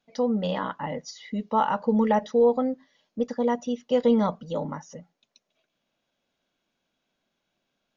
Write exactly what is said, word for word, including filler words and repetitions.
mehr als Hyperakkumulatoren mit relativ geringer Biomasse.